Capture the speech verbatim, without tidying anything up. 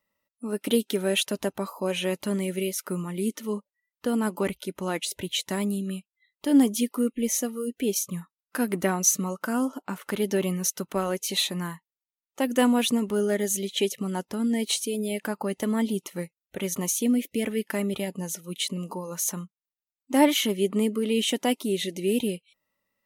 выкрикивая что-то похожее то на еврейскую молитву, то на горький плач с причитаниями, то на дикую плясовую песню. Когда он смолкал, а в коридоре наступала тишина, тогда можно было различить монотонное чтение какой-то молитвы, произносимой в первой камере однозвучным голосом. Дальше видны были еще такие же двери